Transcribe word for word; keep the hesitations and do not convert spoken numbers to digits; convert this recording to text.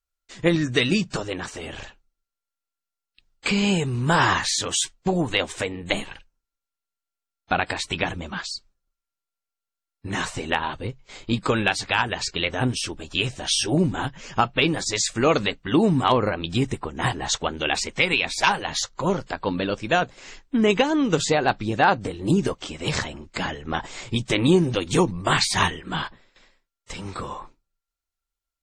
el delito de nacer. ¿Qué más os pude ofender para castigarme más? Nace la ave, y con las galas que le dan su belleza suma, apenas es flor de pluma o ramillete con alas, cuando las etéreas alas corta con velocidad, negándose a la piedad del nido que deja en calma, y teniendo yo más alma, tengo